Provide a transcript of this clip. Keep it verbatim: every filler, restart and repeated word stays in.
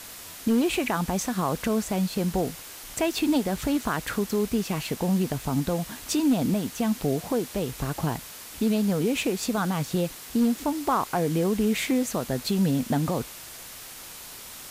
纽约市长白思豪周三宣布，灾区内的非法出租地下室公寓的房东今年内将不会被罚款，因为纽约市希望那些因风暴而流离失所的居民能够